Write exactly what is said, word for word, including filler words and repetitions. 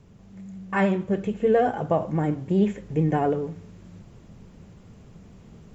I am particular about my Beef Vindaloo